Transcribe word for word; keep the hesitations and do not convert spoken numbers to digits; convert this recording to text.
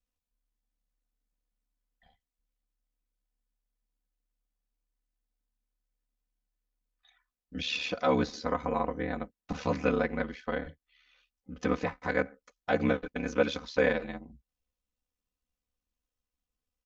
مش قوي الصراحة العربية، أنا بفضل الأجنبي شوية. بتبقى في حاجات أجمل بالنسبة لي شخصيا يعني.